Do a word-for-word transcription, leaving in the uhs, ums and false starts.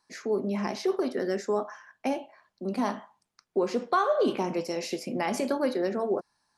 处，你还是会觉得说，哎，你看我是帮你干这件事情，男性都会觉得说我